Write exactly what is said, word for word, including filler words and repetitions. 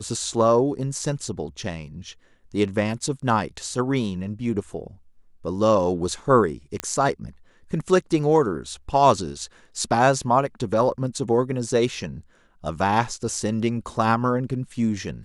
was a slow, insensible change, the advance of night, serene and beautiful. Below was hurry, excitement, conflicting orders, pauses, spasmodic developments of organization, a vast ascending clamor and confusion,